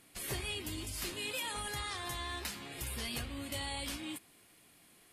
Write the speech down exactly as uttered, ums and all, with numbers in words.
随你去流浪，所有的日子